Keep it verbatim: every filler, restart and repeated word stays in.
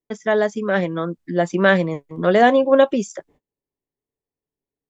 muestra las imágenes, no, las imágenes, no le da ninguna pista.